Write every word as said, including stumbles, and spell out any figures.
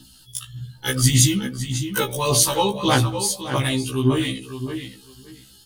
Exigim que qualsevol plans per a introduir